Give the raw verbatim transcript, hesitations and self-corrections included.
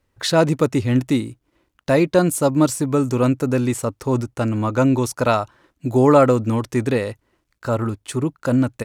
ಲಕ್ಷಾಧಿಪತಿ ಹೆಂಡ್ತಿ Titan submersible ದುರಂತದಲ್ಲಿ ಸತ್ಹೋದ್ ತನ್ ಮಗಂಗೋಸ್ಕರ ಗೋಳಾಡೋದ್ ನೋಡ್ತಿದ್ರೆ ಕರುಳು ಚುರುಕ್ ಅನ್ನತ್ತೆ.